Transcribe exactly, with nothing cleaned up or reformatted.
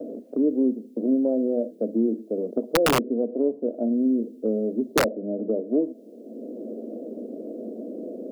требует внимания с обеих сторон. Как правило, эти вопросы, они э, висят иногда в воздухе.